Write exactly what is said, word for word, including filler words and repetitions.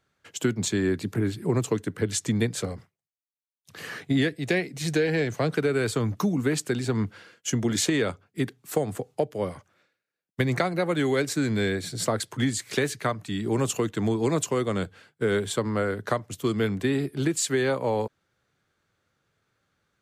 støtten til de undertrykte palæstinensere. I, i dag, disse dage her i Frankrig, der er der så en gul vest, der ligesom symboliserer et form for oprør. Men engang, der var det jo altid en, en slags politisk klassekamp, de undertrykte mod undertrykkerne, øh, som øh, kampen stod mellem. Det er lidt sværere at